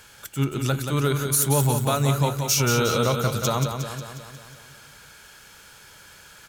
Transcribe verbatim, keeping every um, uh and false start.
którzy, dla których słowo bunny hop czy rocket jump